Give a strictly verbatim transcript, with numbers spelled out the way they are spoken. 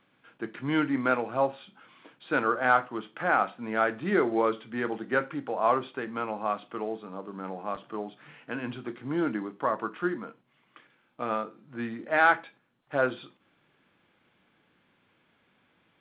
The Community Mental Health Center Act was passed, and the idea was to be able to get people out of state mental hospitals and other mental hospitals and into the community with proper treatment. Uh, the Act has